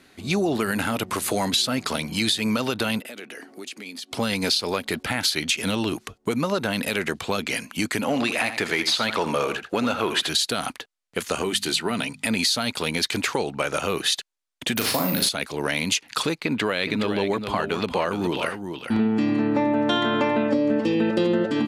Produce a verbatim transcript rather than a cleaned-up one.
You will learn how to perform cycling using Melodyne Editor, which means playing a selected passage in a loop. With Melodyne Editor plugin, you can only activate cycle mode when the host is stopped. If the host is running, any cycling is controlled by the host. To define a cycle range, click and drag in the lower part of the bar ruler.